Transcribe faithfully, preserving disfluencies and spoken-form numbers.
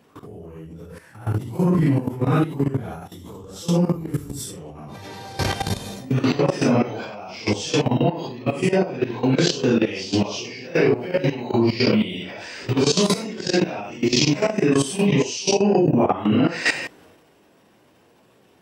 Anticorpi monoclonali collegati, cosa sono e come funzionano? Siamo a modo di una fiera per il congresso dell'ESMO, la Società Europea di Oncologia Medica, dove sono stati presentati i risultati dello studio SOLO uno